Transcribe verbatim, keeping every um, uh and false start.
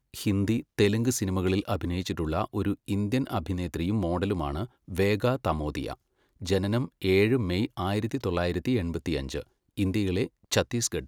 ഹിന്ദി, തെലുങ്ക് സിനിമകളിൽ അഭിനയിച്ചിട്ടുള്ള ഒരു ഇന്ത്യൻ അഭിനേത്രിയും മോഡലുമാണ് വേഗ തമോതിയ. ജനനം ഏഴ് മെയ് ആയിരത്തി തൊള്ളായിരത്തി എൺപത്തിയഞ്ച്, ഇന്ത്യയിലെ ഛത്തീസ്ഗഡ്.